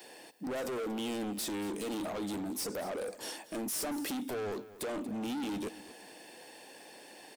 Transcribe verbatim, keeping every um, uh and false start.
rather immune to any arguments about it. And some people don't need